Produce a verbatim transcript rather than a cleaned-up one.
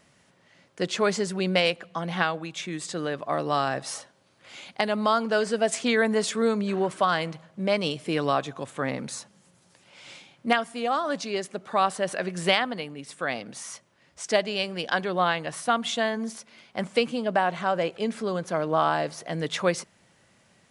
the choices we make on how we choose to live our lives. And among those of us here in this room, you will find many theological frames. Now, theology is the process of examining these frames, studying the underlying assumptions, and thinking about how they influence our lives and the choices